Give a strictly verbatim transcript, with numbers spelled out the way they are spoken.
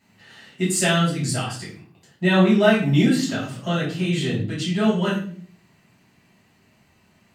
It sounds exhausting. Now, we like new stuff on occasion, but you don't want